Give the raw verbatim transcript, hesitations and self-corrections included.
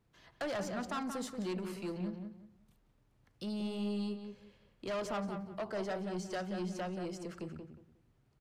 Aliás, nós estávamos a escolher o filme e, e elas estavam tipo, ok, já vi este, já vi este, já vi este. Eu fiquei tipo,